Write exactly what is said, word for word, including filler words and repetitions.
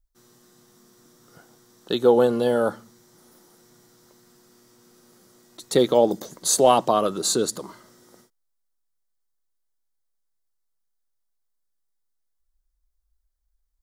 they go in there to take all the slop out of the system.